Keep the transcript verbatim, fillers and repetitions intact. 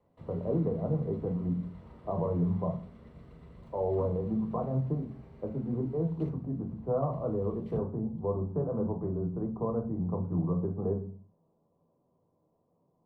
Så alle lærerne eksempelvis arbejder hjemmefra. Og øh, vi kunne bare gerne se, altså vi vil elske, hvis du, hvis du tør at lave et selfie, hvor du selv er med på billedet, så det ikke kun er din computer. Det er sådan lidt